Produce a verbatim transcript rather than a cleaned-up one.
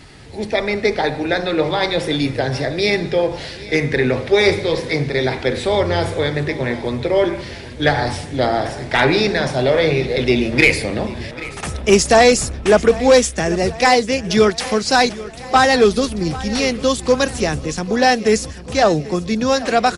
Justamente calculando los baños, el distanciamiento entre los puestos, entre las personas, obviamente con el control, las, las cabinas a la hora del, del ingreso, ¿no? Esta es la propuesta del alcalde George Forsyth para los dos mil quinientos comerciantes ambulantes que aún continúan trabajando.